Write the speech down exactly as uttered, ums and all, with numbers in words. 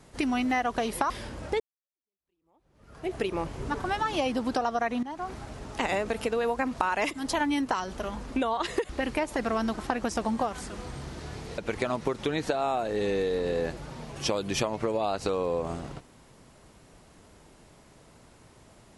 L'ultimo in nero che hai fatto? Il primo. Ma come mai hai dovuto lavorare in nero? Eh, perché dovevo campare. Non c'era nient'altro? No. Perché stai provando a fare questo concorso? Perché è un'opportunità e ci ho, diciamo, provato.